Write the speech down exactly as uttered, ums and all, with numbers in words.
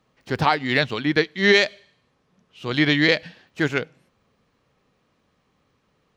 就他与人所立的约，所立的约就是